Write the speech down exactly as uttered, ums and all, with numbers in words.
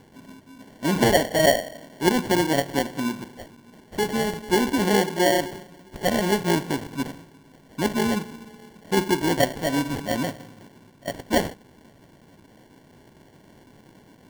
मुझे लगता है पूरी तरह से एक्सेप्ट नहीं करता, क्योंकि पूरी तरह से तरह नहीं हो सकती है, लेकिन पूरी तरह से अच्छा नहीं होता है ना, एक्सेप्ट